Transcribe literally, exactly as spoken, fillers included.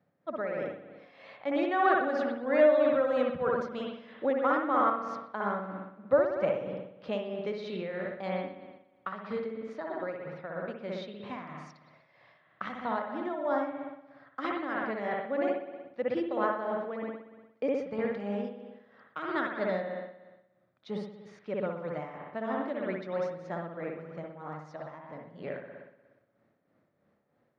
celebrating. And you know, it was really, really important to me when my mom's um, birthday came this year and I couldn't celebrate with her because she passed. I thought, you know what? I'm not going to, when it, the people I love, when it's their day, I'm not going to just skip over that, but I'm going to rejoice and celebrate with them while I still have them here.